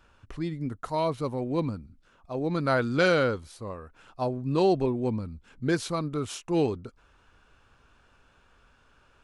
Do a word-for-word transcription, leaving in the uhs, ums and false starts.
pleading the cause of a woman, a woman I love, sir, a noble woman, misunderstood.